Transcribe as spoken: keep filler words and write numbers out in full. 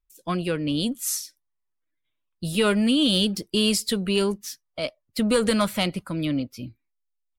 on your needs. Your need is to build uh, to build an authentic community.